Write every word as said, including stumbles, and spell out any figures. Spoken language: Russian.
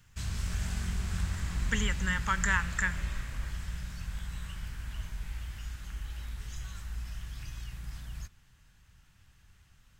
Бледная поганка.